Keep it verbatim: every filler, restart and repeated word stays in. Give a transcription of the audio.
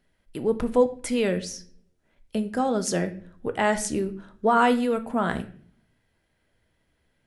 It will provoke tears, and Gulizar would ask you why you are crying.